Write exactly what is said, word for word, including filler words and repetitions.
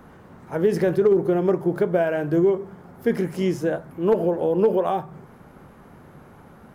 xafiiska antidhowrkuna markuu ka baaraandego fikirkiisa nuqul oo nuqul ah